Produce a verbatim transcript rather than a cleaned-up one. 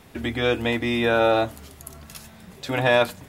Should be good, maybe uh, two and a half,